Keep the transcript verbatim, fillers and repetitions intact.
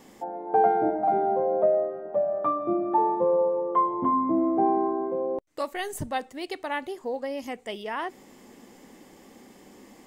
तो फ्रेंड्स बर्थवे के पराठे हो गए हैं तैयार।